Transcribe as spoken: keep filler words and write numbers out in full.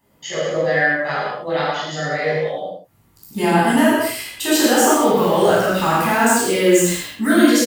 she'll feel better about what options are available. Yeah, and that Trisha, that's the whole goal of the podcast is really just